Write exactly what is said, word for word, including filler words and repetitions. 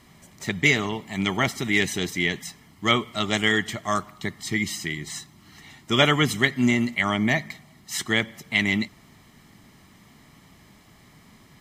To Bill and the rest of the associates wrote a letter to Artaxerxes. The letter was written in Aramaic script and in